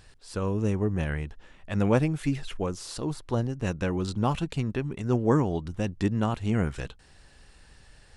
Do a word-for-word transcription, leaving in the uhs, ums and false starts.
So they were married, and the wedding feast was so splendid that there was not a kingdom in the world that did not hear of it.